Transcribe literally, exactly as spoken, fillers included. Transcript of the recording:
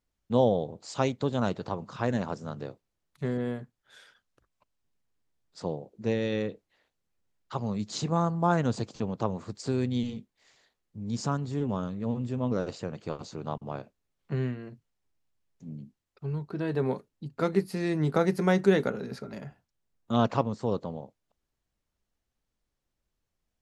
のサイトじゃないと多分買えないはずなんだよ。へえ。そう。で、多分一番前の席でも多分普通にに、さんじゅうまん、よんじゅうまんぐらいしたような気がするな、前。うん。うん。どのくらいでも、いっかげつ、にかげつまえくらいからですかね。ああ、多分そうだと思う。